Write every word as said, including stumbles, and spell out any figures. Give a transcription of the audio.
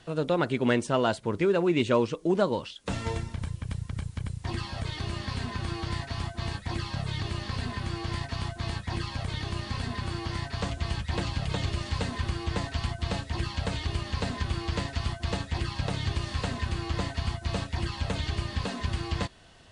Hola a tothom, aquí comença l'Esportiu d'avui dijous u d'agost.